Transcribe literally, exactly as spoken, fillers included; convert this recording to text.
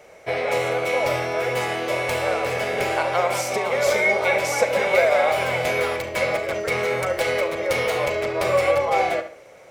I'm still too insecure.